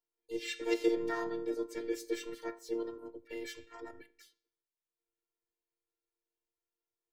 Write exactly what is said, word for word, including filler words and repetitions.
Ich spreche im Namen der sozialistischen Fraktion im Europäischen Parlament.